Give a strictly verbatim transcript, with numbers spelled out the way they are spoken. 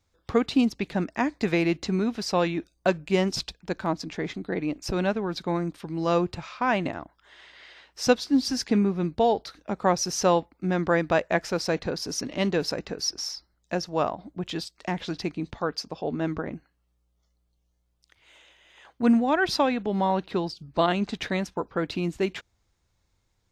proteins become activated to move a solute against the concentration gradient. So in other words, going from low to high now. Substances can move in bulk across the cell membrane by exocytosis and endocytosis as well, which is actually taking parts of the whole membrane. When water-soluble molecules bind to transport proteins, they